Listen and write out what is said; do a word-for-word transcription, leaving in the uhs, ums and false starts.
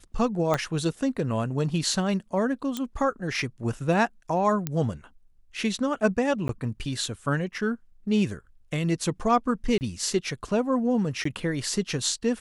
Pugwash was a-thinking on when he signed articles of partnership with that ar woman. She's not a bad-looking piece of furniture, neither, and it's a proper pity sich a clever woman should carry sich a stiff